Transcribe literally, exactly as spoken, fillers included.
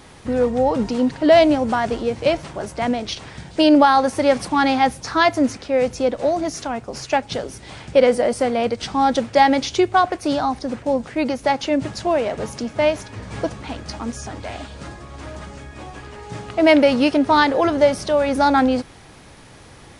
The award, deemed colonial by the E F F, was damaged. Meanwhile, the city of Tshwane has tightened security at all historical structures. It has also laid a charge of damage to property after the Paul Kruger statue in Pretoria was defaced with paint on Sunday. Remember, you can find all of those stories on our news.